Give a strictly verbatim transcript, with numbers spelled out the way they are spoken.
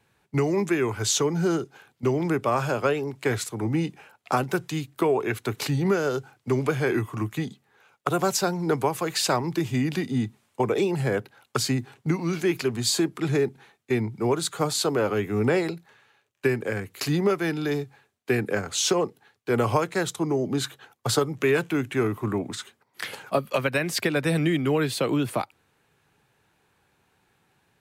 Nogen vil jo have sundhed, nogen vil bare have ren gastronomi, andre de går efter klimaet, nogen vil have økologi. Og der var tanken, hvorfor ikke samle det hele i under en hat og sige, nu udvikler vi simpelthen en nordisk kost, som er regional, den er klimavenlig, den er sund, den er højgastronomisk, og så er den bæredygtig og økologisk. Og, og hvordan skiller det her nye nordisk så ud fra